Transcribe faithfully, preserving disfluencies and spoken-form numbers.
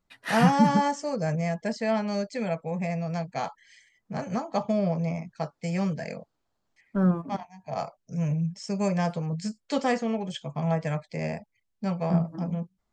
ああ、そうだね。私はあの、内村航平のなんか、な、なんか本をね、買って読んだよ。うん。まあなんか、うん、すごいなと思う。ずっと体操のことしか考えてなくて、なんか、あうん。の、